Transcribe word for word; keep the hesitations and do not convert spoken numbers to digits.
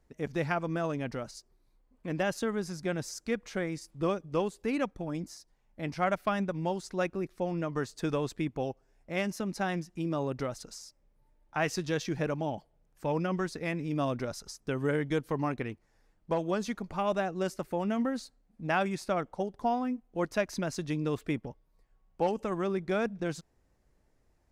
if they have a mailing address. And that service is going to skip trace th those data points and try to find the most likely phone numbers to those people, and sometimes email addresses. I suggest you hit them all. Phone numbers and email addresses. They're very good for marketing. But once you compile that list of phone numbers, now you start cold calling or text messaging those people. Both are really good. There's